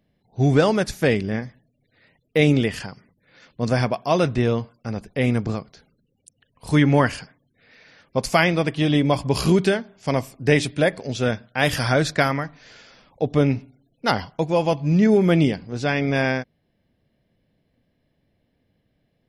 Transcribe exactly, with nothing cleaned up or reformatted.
hoewel met velen, één lichaam. Want wij hebben alle deel aan het ene brood. Goedemorgen. Wat fijn dat ik jullie mag begroeten vanaf deze plek, onze eigen huiskamer, op een, nou, ook wel wat nieuwe manier. We zijn uh,